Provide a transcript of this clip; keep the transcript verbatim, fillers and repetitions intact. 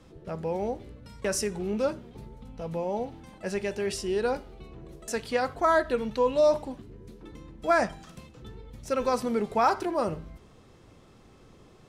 Tá bom. Aqui é a segunda. Tá bom. Essa aqui é a terceira. Essa aqui é a quarta, eu não tô louco. Ué, você não gosta do número quatro, mano?